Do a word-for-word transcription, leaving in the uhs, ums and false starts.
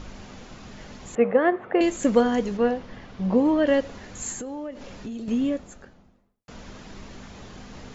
Цыганская свадьба, город, соль, Илецк.